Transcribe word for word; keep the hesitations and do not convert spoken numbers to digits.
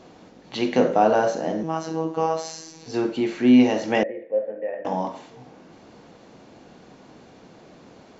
Jacob Ballas and Masagos Gos. Zulkifli has met this person that I know of.